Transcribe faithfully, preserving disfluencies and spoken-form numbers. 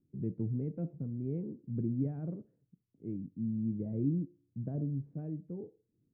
de tus metas también brillar eh, y de ahí dar un salto